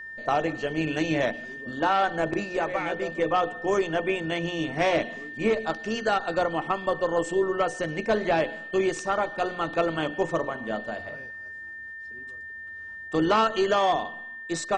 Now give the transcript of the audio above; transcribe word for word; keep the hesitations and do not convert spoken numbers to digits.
तारिक जमील नहीं है, ला नबी या बादी के बाद कोई नबी नहीं है। ये अकीदा अगर मोहम्मद और रसूलुल्लाह से निकल जाए तो ये सारा कलमा कलमा कुफर बन जाता है। तो ला इलाह इसका